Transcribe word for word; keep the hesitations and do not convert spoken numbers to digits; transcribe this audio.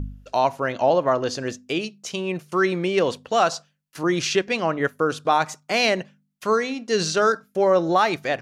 offering all of our listeners eighteen free meals plus free shipping on your first box and free dessert for life at